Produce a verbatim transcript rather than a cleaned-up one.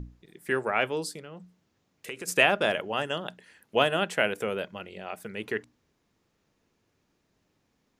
if you're rivals, you know, take a stab at it. Why not? Why not try to throw that money off and make your